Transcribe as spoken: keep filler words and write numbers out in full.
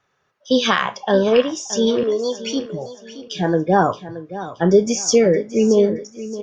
He had already seen many people come and go, and the disturbed remained.